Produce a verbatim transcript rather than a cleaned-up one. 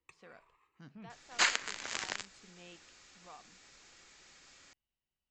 syrup. That sounds like they're trying to make rum.